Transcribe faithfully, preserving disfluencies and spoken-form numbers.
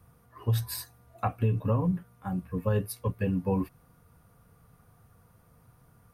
Hosts a playground and provides open ball fields.